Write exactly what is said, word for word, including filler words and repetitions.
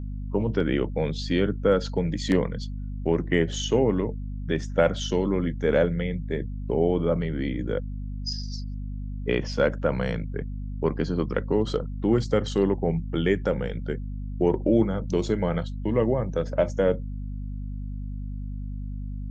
¿cómo te digo? Con ciertas condiciones, porque solo, de estar solo literalmente toda mi vida, exactamente, porque esa es otra cosa, tú estar solo completamente por una, dos semanas, tú lo aguantas hasta